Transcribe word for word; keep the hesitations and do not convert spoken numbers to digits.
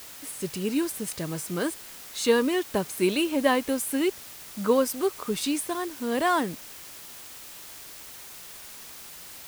Stereo systems منٛز شٲمل تفصیلی ہدایتو سۭتۍ گوس بہٕ خوشی سان حٲران۔